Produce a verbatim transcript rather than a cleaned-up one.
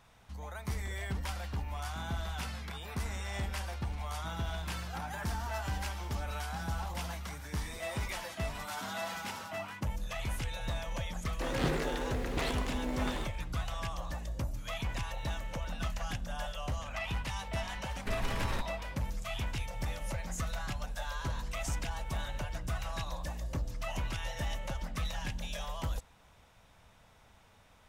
குரங்கு பறக்குமா மீனே நடக்குமா அடடா ரகுவரா உனக்கு இது கிடைக்குமா லைஃப் இல்ல வைஃப் இருக்கணும் வெயிட்டால பொண்ண பார்த்தாலோ ரைட்டா தான் நடக்கணும் வீட்டுக்கு ஃப்ரெண்ட்ஸ் எல்லாம் வந்தா கெஸ்டா தான் நடக்கணும் மேல தப்பிலாட்டியும்